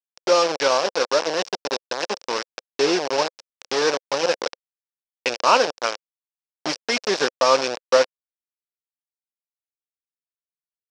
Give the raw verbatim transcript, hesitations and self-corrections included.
Young John, a reminiscence of the dinosaurs Dave once shared a planet with. In modern times, these creatures are found in fresh